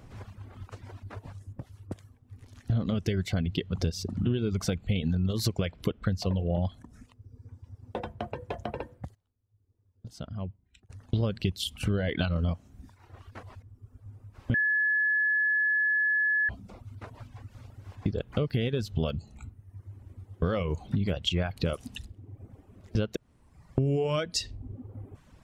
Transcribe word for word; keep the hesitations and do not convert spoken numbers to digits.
I don't know what they were trying to get with this. It really looks like paint, and then those look like footprints on the wall. That's not how blood gets dragged. I don't know. See that? Okay, it is blood. Bro, you got jacked up. Is that the... What?